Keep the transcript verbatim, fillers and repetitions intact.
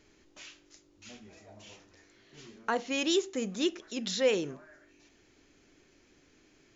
аферисты дик и джейн